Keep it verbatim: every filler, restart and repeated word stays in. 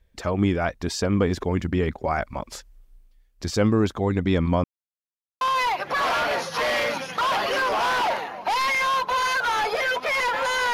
tell me that December is going to be a quiet month. December is going to be a month.